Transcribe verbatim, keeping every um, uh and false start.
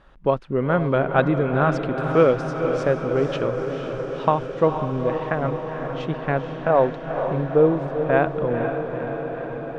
"But remember, I didn't ask you first," said Rachel, half dropping the hand she had held in both her own.